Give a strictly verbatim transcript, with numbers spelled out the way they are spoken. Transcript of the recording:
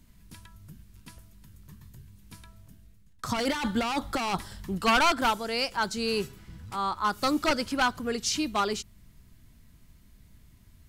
Khaira block गड़ ग्राम आज आतंक देखा मिली।